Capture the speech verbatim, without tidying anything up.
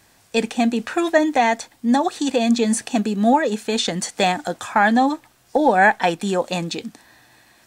It can be proven that no heat engines can be more efficient than a Carnot or Ideal engine.